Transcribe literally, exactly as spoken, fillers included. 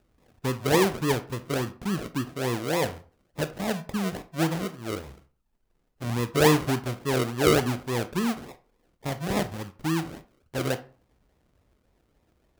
But those who have preferred peace before war have had peace without war. And that those who preferred war before peace have not had peace at all.